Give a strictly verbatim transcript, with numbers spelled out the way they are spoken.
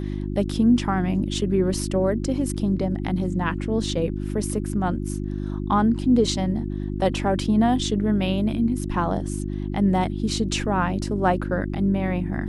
that King Charming should be restored to his kingdom and his natural shape for six months, on condition that Troutina should remain in his palace, and that he should try to like her and marry her.